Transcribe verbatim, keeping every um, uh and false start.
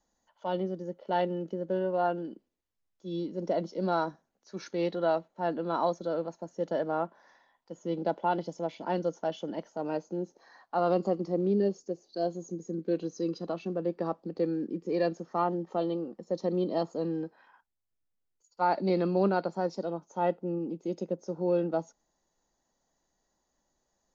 Vor allem so diese kleinen, diese Billboarden, die sind ja eigentlich immer zu spät oder fallen immer aus oder irgendwas passiert da immer. Deswegen, da plane ich das aber schon ein, so zwei Stunden extra meistens. Aber wenn es halt ein Termin ist, das, das ist ein bisschen blöd. Deswegen, ich hatte auch schon überlegt gehabt, mit dem I C E dann zu fahren. Vor allen Dingen ist der Termin erst in zwei, nee, in einem Monat. Das heißt, ich hatte auch noch Zeit, ein I C E-Ticket zu holen, was